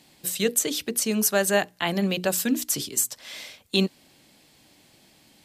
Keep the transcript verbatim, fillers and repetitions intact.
vierzig bzw. ein Meter fünfzig ist. In